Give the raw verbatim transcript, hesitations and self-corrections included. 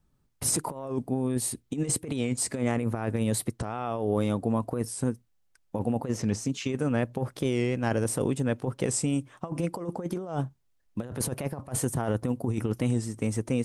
psicólogos inexperientes ganharem vaga em hospital ou em alguma coisa, alguma coisa assim nesse sentido, né? Porque na área da saúde, né? Porque assim, alguém colocou ele lá. Mas a pessoa que é capacitada, tem um currículo, tem resistência, tem